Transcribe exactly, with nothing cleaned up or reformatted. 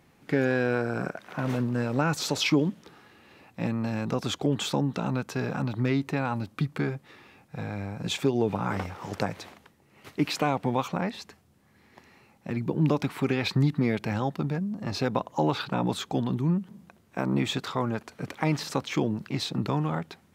Uh, aan een uh, laadstation. En uh, dat is constant aan het, uh, aan het meten, aan het piepen. Uh, er is veel lawaai, altijd. Ik sta op een wachtlijst. En ik, omdat ik voor de rest niet meer te helpen ben. En ze hebben alles gedaan wat ze konden doen. En nu is het gewoon het, het eindstation is een donorhart.